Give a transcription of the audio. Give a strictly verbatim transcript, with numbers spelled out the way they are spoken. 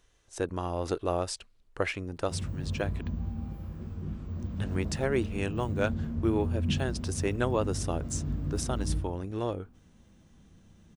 said Miles at last, brushing the dust from his jacket. "And we tarry here longer, we will have chance to see no other sights. The sun is falling low."